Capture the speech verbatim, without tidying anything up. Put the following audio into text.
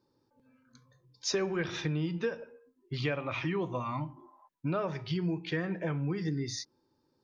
Ttawiɣ-ten-id gar leḥyuḍ-a neɣ deg yimukan am wid n issi.